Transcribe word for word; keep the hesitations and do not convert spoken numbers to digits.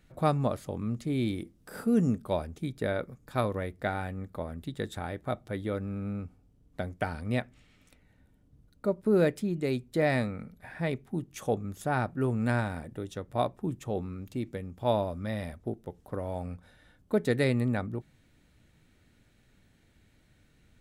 ความเหมาะสมที่ขึ้นก่อนที่จะเข้ารายการก่อนที่จะฉายภาพยนตร์ต่างๆเนี่ยก็เพื่อที่ได้แจ้งให้ผู้ชมทราบล่วงหน้าโดยเฉพาะผู้ชมที่เป็นพ่อแม่ผู้ปกครองก็จะได้แนะนำลูก